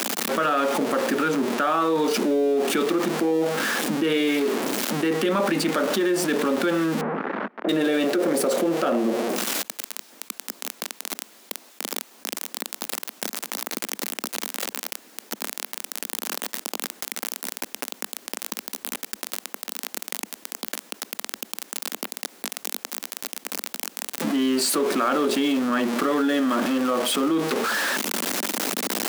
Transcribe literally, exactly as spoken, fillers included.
para compartir resultados, o qué otro tipo de, de tema principal quieres de pronto en, en el evento que me estás contando? Listo, claro, sí, no hay problema en lo absoluto.